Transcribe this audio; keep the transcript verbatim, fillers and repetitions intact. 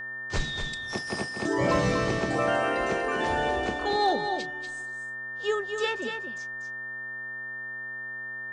Gorgeous! You did it!